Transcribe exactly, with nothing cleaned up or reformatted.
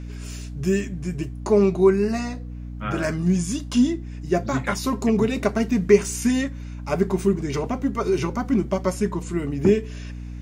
des, des, des Congolais ah. de la musique. Il n'y a pas un seul Congolais qui n'a pas été bercé avec Koffi Olomide. J'aurais pas pu, j'aurais pas pu ne pas passer Koffi Olomide.